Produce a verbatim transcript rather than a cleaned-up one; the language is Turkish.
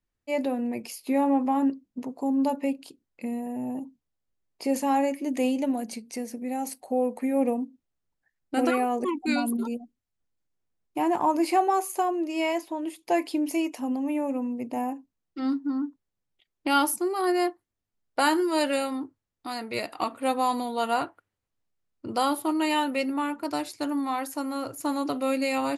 dönmek istiyor ama ben bu konuda pek e, cesaretli değilim açıkçası. Biraz korkuyorum Neden oraya alışamam korkuyorsun? diye. Yani alışamazsam diye sonuçta kimseyi tanımıyorum bir de. Hı hı. Ya aslında hani ben varım hani bir akraban olarak. Daha sonra yani benim arkadaşlarım var. Sana sana da böyle yavaş